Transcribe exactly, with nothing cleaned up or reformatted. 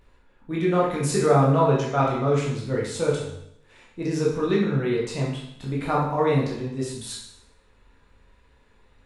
We do not consider our knowledge about emotions very certain. It is a preliminary attempt to become oriented in this